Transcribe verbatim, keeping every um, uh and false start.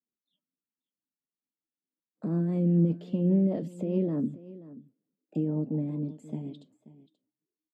"I'm the king of Salem," the old man had said.